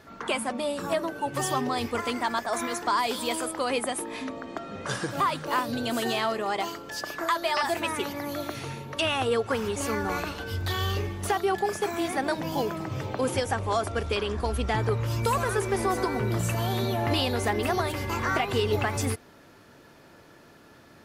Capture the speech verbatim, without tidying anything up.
Quer saber? Eu não culpo sua mãe por tentar matar os meus pais e essas coisas. Ai, a minha mãe é a Aurora. A Bela adormecida. É, eu conheço o nome. Sabe, eu com certeza não culpo os seus avós por terem convidado todas as pessoas do mundo, menos a minha mãe, pra que ele batizasse.